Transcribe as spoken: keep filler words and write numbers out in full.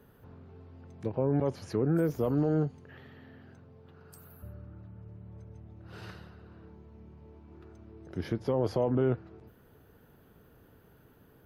Noch irgendwas, was hier unten ist? Sammlung. Beschützer-Ensemble.